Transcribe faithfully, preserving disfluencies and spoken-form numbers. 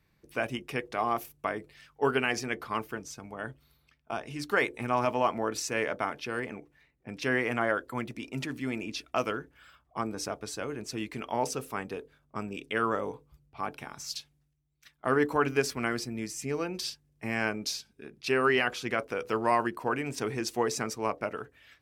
that he kicked off by organizing a conference somewhere. Uh, he's great, and I'll have a lot more to say about Jerry. And, and Jerry and I are going to be interviewing each other on this episode, and so you can also find it on the Arrow podcast. I recorded this when I was in New Zealand, and Jerry actually got the, the raw recording, so his voice sounds a lot better